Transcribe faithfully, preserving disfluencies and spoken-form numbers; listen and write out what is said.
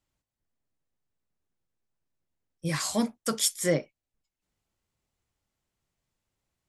いや、ほんときつい。